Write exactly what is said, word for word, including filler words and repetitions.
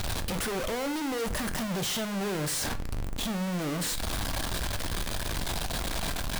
It will only make a condition worse, he mused.